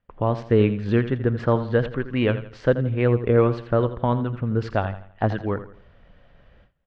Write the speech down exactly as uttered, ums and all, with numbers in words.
Whilst they exerted themselves desperately, a sudden hail of arrows fell upon them from the sky, as it were.